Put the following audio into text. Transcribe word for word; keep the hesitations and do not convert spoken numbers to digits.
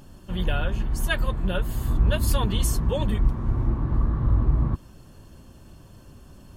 Village cinquante-neuf neuf cent dix Bondu.